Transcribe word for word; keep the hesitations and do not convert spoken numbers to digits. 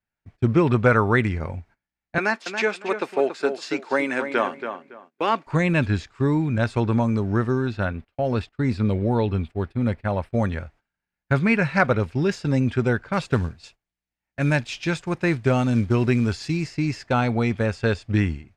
to build a better radio. And that's, and that's just, just what the folks at C. Crane have done. done. Bob Crane and his crew, nestled among the rivers and tallest trees in the world in Fortuna, California, have made a habit of listening to their customers. And that's just what they've done in building the C C Skywave S S B,